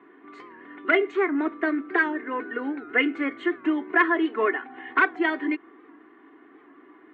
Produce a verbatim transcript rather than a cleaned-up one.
venture మొత్తం తార్ రోడ్లు, venture చుట్టూ ప్రహరీ గోడ, అత్యాధునిక